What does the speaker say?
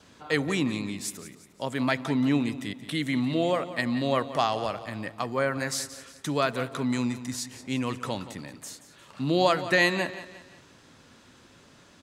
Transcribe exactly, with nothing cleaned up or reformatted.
A winning history of my community, giving more and more power and awareness to other communities in all continents. More than